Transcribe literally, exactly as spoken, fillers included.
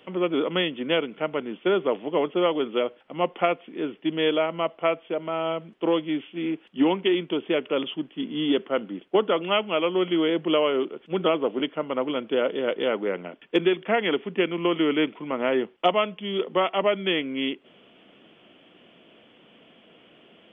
ama-engineering companies selezavuka ukuthi sebakwenzela ama-parts ezitimela, ama-parts ama-trokisi, yonke into siyaqalisa ukuthi iye phambili. Kodwa nxa kungalaloliwe ebulawayo umuntu angazavula ikhambani akulanto eyakuya ngaphi. And likhangele futhi yena uloliwe le ngikhuluma ngayo abantu abanengi